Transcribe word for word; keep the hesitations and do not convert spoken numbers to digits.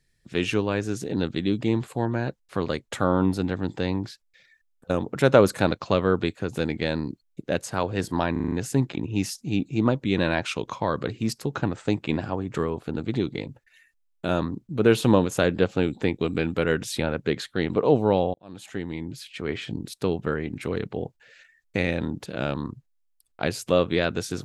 visualizes in a video game format for like turns and different things, um, which I thought was kind of clever, because then again, that's how his mind is thinking. He's he he might be in an actual car, but he's still kind of thinking how he drove in the video game. Um, but there's some moments I definitely think would have been better to see on a big screen. But overall, on a streaming situation, still very enjoyable. And um, I just love, yeah, this is